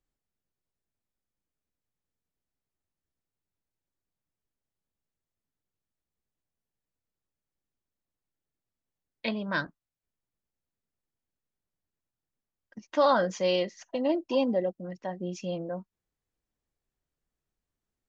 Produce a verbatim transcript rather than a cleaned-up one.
El imán. Entonces, que no entiendo lo que me estás diciendo.